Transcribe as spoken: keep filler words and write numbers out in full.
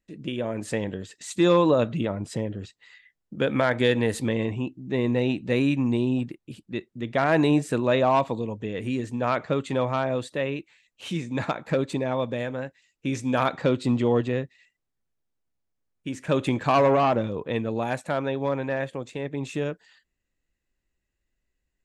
Deion Sanders. Still love Deion Sanders. But my goodness, man, he then they they need the, the guy needs to lay off a little bit. He is not coaching Ohio State. He's not coaching Alabama. He's not coaching Georgia. He's coaching Colorado. And the last time they won a national championship